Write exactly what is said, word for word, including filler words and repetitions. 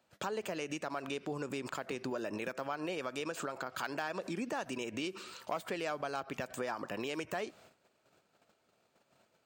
පල්ලෙකැලේදී Tamanගේ පුහුණුවීම් කටයුතු වල නිරත වන්නේ. ඒ වගේම ශ්‍රී ලංකා කණ්ඩායම ඉරිදා දිනේදී ඕස්ට්‍රේලියාව බලා පිටත්ව යාමට නියමිතයි.